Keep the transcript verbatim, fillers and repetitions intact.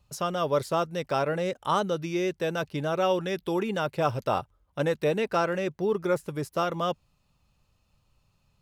ચોમાસાના વરસાદને કારણે આ નદીએ તેના કિનારાઓને તોડી નાખ્યા હતા અને તેને કારણે પૂરગ્રસ્ત વિસ્તારમાં